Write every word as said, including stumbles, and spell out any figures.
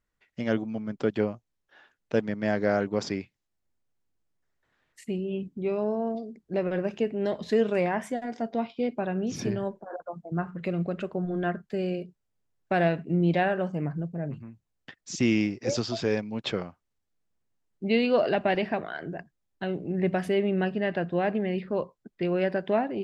en algún momento yo también me haga algo así. Sí, yo la verdad es que no soy reacia al tatuaje para mí, Sí. sino para los demás, porque lo encuentro como un arte para mirar a los demás, no para mí. Ujú. Sí, eso sucede mucho. Yo digo, la pareja manda. A mí- Le pasé mi máquina a tatuar y me dijo, te voy a tatuar. Y